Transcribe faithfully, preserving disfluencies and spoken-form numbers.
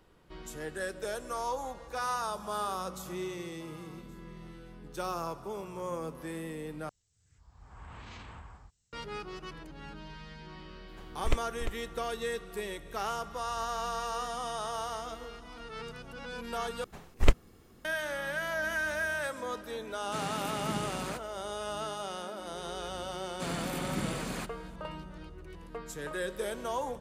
ছেড়ে দে নৌকা মাঝি যাব মদিনা। আমার হৃদয়েতে কাবা নয়নে মদিনা, ছেড়ে দে নৌকা